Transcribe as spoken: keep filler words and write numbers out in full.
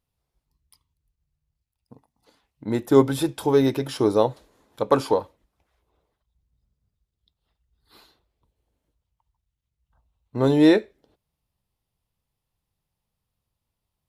Mais t'es obligé de trouver quelque chose, hein. T'as pas le choix. M'ennuyer?